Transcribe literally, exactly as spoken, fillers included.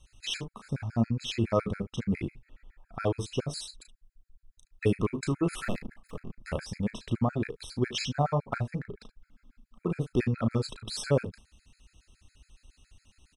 shook the hand she held out to me. I was just able to refrain from pressing it to my lips, which now I think it would have been a most absurd